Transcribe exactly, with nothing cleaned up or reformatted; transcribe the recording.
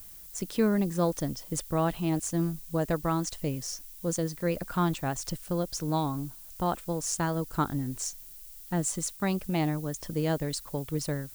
Secure and exultant, his broad, handsome, weather-bronzed face was as great a contrast to Philip's long, thoughtful, sallow countenance as his frank manner was to the other's cold reserve.